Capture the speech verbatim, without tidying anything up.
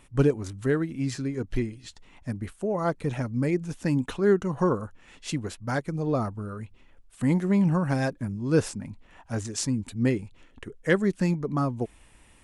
but it was very easily appeased, and before I could have made the thing clear to her, she was back in the library, fingering her hat and listening, as it seemed to me, to everything but my voice.